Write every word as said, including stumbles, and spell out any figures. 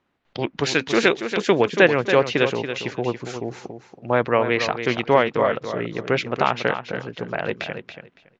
不不是，就是就是我就在这种交替的时候皮肤会不舒服，我也不知道为啥，就一段一段的，所以也不是什么大事儿，但是就买了一瓶。